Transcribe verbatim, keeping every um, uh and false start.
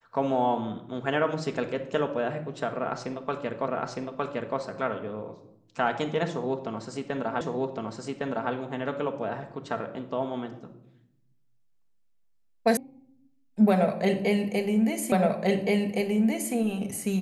como mm, un género musical que, que lo puedas escuchar haciendo cualquier cosa, haciendo cualquier cosa. Claro, yo, cada quien tiene su gusto, no sé si tendrás su gusto, no sé si tendrás algún género que lo puedas escuchar en todo momento. Pues bueno, el, el, el indie, sí- bueno, el, el, el indie sí, sí